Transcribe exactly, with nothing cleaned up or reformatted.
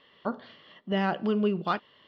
that when we watch